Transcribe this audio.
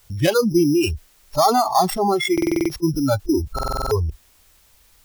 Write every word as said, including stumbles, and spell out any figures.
జనం దీన్ని చాలా ఆషామాషి తీసుకుంటున్నట్టు ఉంది.